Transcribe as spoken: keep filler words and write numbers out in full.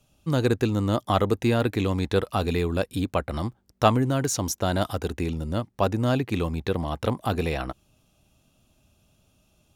നഗരത്തിൽ നിന്ന് അറുപത്തിയാറ് കിലോമീറ്റർ അകലെയുള്ള ഈ പട്ടണം തമിഴ്നാട് സംസ്ഥാന അതിർത്തിയിൽ നിന്ന് പതിനാല് കിലോമീറ്റർ മാത്രം അകലെയാണ്.